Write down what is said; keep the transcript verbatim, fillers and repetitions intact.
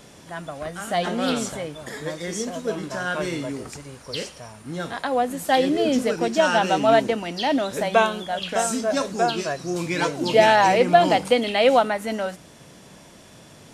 gamba wazisayinize ebintu bwe bitaba eyo ah wazisayinize koja gamba mwabadde mwenna no sayininga zijja kwongera kwongera ebbanga ddene naye wamaze no